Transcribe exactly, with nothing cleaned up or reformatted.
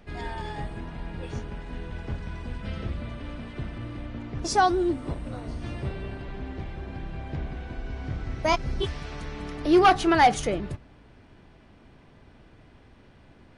On are you watching my live stream?